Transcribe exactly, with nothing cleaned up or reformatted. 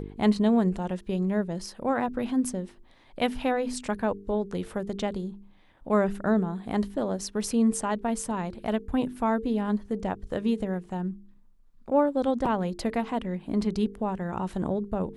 and no one thought of being nervous or apprehensive if Harry struck out boldly for the jetty, or if Irma and Phyllis were seen side by side at a point far beyond the depth of either of them, or little Dolly took a header into deep water off an old boat